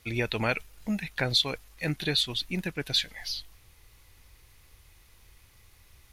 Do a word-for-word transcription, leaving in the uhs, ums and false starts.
solía tomar un descanso entre sus interpretaciones.